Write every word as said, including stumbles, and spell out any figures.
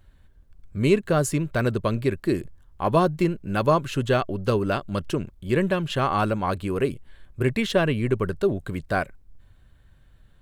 மீர் காசிம் தனது பங்கிற்கு அவாத்தின் நவாப் ஷுஜா உத் தௌலா மற்றும் இரண்டாம் ஷா ஆலம் ஆகியோரை பிரிட்டிஷாரை ஈடுபடுத்த ஊக்குவித்தார்.